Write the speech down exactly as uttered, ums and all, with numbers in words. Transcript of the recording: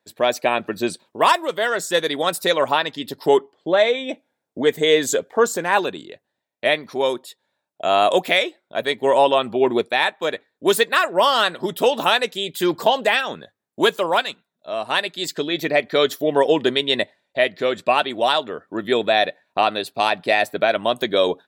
his press conferences. Ron Rivera said that he wants Taylor Heinicke to, quote, play with his personality, end quote. Uh, okay, I think we're all on board with that, but was it not Ron who told Heinicke to calm down with the running? Uh, Heinicke's collegiate head coach, former Old Dominion head coach Bobby Wilder, revealed that on this podcast about a month ago.